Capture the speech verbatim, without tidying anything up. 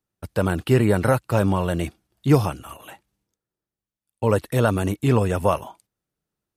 tämän kirjan rakkaimmalleni Johannalle. Olet elämäni ilo ja valo.